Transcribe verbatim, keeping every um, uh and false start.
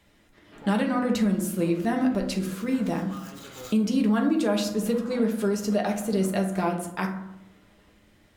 not in order to enslave them, but to free them. Indeed, one Midrash specifically refers to the Exodus as God's act